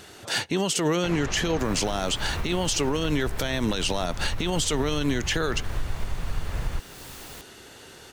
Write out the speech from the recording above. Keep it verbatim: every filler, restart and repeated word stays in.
He wants to ruin your children's lives. He wants to ruin your family's life. He wants to ruin your church.